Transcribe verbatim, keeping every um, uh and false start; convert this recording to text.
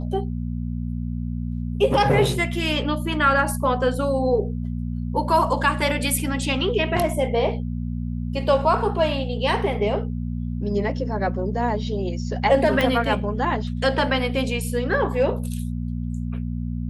E tu acredita que, no final das contas, o, o, o carteiro disse que não tinha ninguém para receber? Que tocou a campainha e ninguém atendeu? Menina, que vagabundagem isso. É eu também não entendi. Vagabundagem? Eu também não entendi isso, não, viu?